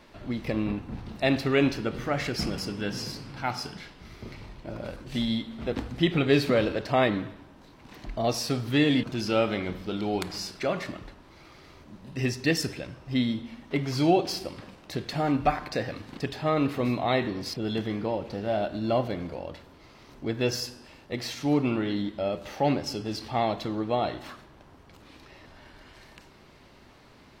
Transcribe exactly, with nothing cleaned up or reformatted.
we can enter into the preciousness of this passage. Uh, the, the people of Israel at the time are severely deserving of the Lord's judgment, his discipline. He exhorts them to turn back to him, to turn from idols to the living God, to their loving God, with this extraordinary uh, promise of his power to revive.